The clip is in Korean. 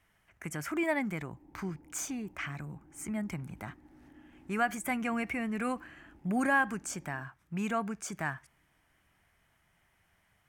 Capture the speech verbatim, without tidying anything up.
그저 소리나는 대로 부치다로 쓰면 됩니다. 이와 비슷한 경우의 표현으로 몰아붙이다, 밀어붙이다,